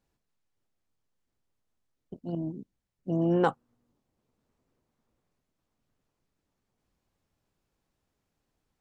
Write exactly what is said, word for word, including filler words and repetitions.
Mm, No,